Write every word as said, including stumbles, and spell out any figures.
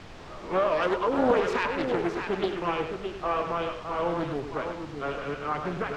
Well, I was always happy to, to meet my, uh, my, my honourable friend, uh, and I congratulate